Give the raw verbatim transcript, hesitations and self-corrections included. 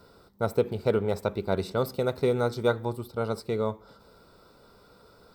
Następnie herb miasta Piekary Śląskie naklejono na drzwiach wozu strażackiego.